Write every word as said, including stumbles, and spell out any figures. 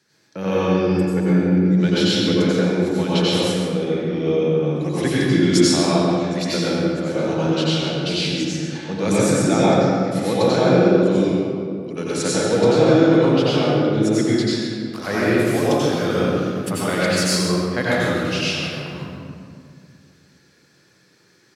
Ähm, wenn die Menschen über Telefonfreundschaft ihre Konflikte gelöst haben, sich dann für eine Entscheidung schließen. Und du hast jetzt gesagt, die Vorteile, also, oder das ist der Vorteil der Entscheidung, und es gibt drei Vorteile im Vergleich zur herkömmlichen Entscheidung.